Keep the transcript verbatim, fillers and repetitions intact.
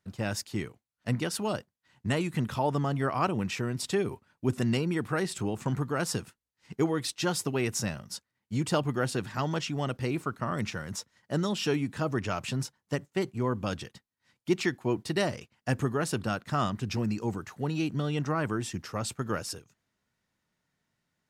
Podcast Q. And guess what? Now you can call them on your auto insurance too with the Name Your Price tool from Progressive. It works just the way it sounds. You tell Progressive how much you want to pay for car insurance, and they'll show you coverage options that fit your budget. Get your quote today at Progressive dot com to join the over twenty-eight million drivers who trust Progressive.